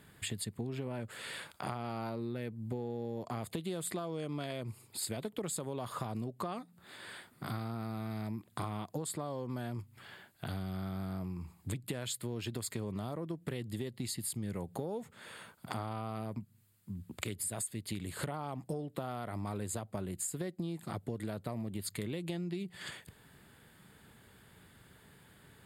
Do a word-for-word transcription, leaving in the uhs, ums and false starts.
všetci používajú. Alebo, a vtedy oslavujeme sviatok, ktorý sa volá Chanuka a, a oslavujeme víťazstvo židovského národu pred dvetisíc rokov a keď zasvietili chrám, oltár a mali zapaliť svetník a podľa talmudickej legendy